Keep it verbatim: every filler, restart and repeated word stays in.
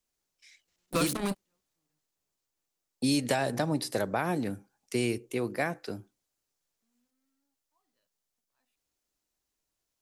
Gosto muito. E dá, dá muito trabalho ter, ter o gato?